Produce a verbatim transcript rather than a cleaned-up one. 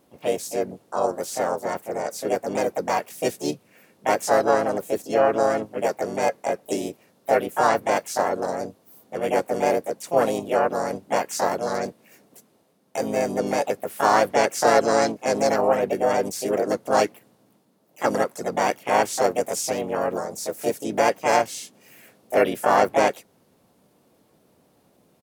and pasted all of the cells after that. So we got the Met at the back fifty, back sideline on the fifty-yard line. We got the Met at the thirty-five, back sideline. And we got the Met at the twenty-yard line, back sideline. And then the Met at the five, back sideline. And then I wanted to go ahead and see what it looked like coming up to the back hash, so I've got the same yard line. So fifty back hash, thirty-five back